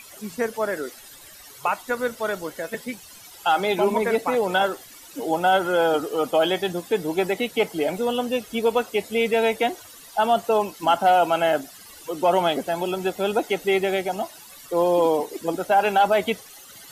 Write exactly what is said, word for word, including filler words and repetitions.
কিসের পরে রয়েছে? বাথটবের পরে বসে আছে। ঠিক আমি রুমে গেছি, ওনার ওনার টয়লেটে ঢুকতে ঢুকে দেখি কেটলি। আমি বললাম যে কি ব্যাপার, কেটলি এই জায়গায় কেন? আমার তো মাথা মানে গরম হয়ে গেছে। আমি বললাম যে সোহেল ভাই কেটলি এই জায়গায় কেন? তো বলতেছে আরে না ভাই কি